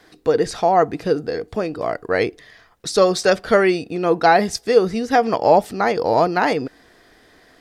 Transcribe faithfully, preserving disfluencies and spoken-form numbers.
but it's hard because they're a point guard, right? So Steph Curry, you know, got his feels. He was having an off night all night.